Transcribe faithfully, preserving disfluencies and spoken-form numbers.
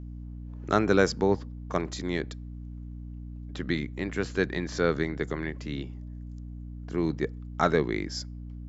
Nonetheless, both continued to be interested in serving the community through the other ways.